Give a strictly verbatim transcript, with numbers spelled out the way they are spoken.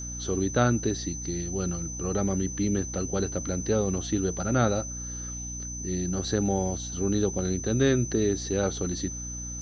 exorbitantes y que, bueno, el programa MIPYMES tal cual está planteado no sirve para nada. Eh, nos hemos reunido con el intendente, se ha solicitado